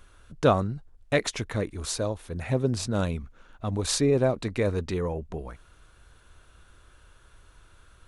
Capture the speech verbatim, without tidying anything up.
Done. Extricate yourself in heaven's name, and we'll see it out together, dear old boy.